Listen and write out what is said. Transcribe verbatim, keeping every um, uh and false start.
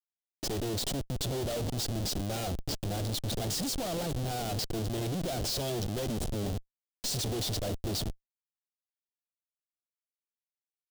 So there's truth be told, I was listening to Nas, and I just was like, this is why I like Nas, because man, he got songs ready for situations like this.